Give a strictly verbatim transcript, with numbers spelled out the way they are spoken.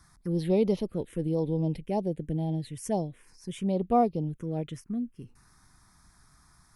It was very difficult for the old woman to gather the bananas herself, so she made a bargain with the largest monkey.